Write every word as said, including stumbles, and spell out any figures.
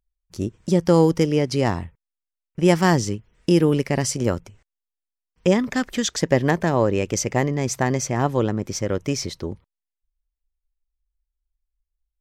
για το ο τελεία τζι άρ. Διαβάζει η Ρούλη Καρασιλιώτη. Εάν κάποιος ξεπερνά τα όρια και σε κάνει να αισθάνεσαι άβολα με τις ερωτήσεις του,